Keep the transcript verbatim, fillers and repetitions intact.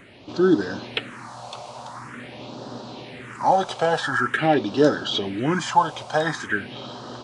through there. All the capacitors are tied together, so one shorted capacitor